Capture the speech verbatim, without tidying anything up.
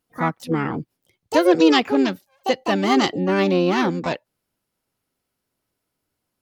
o'clock tomorrow. Doesn't mean I couldn't have fit them in at nine a.m., but